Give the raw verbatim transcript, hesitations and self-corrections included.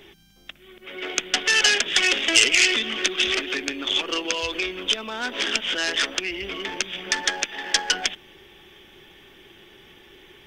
Эшин төгсгөл минь хорвогийн жамаас хасахгүй